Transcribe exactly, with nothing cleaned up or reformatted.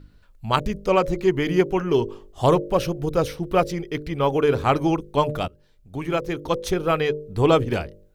মাটির তলা থেকে বেরিয়ে পড়ল হরপ্পা সভ্যতার সুপ্রাচীন একটি নগরের হাড়গোড় কঙ্কাল, গুজরাতের কচ্ছের রানে ধোলাভিরায়